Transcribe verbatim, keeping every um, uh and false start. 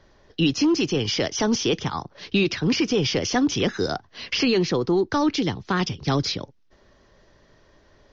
与经济建设相协调，与城市建设相结合，适应首都高质量发展要求。